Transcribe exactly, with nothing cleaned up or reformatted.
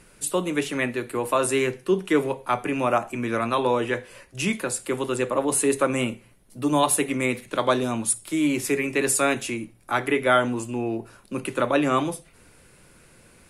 todo investimento que eu vou fazer, tudo que eu vou aprimorar e melhorar na loja, dicas que eu vou trazer para vocês também do nosso segmento que trabalhamos, que seria interessante agregarmos no, no que trabalhamos.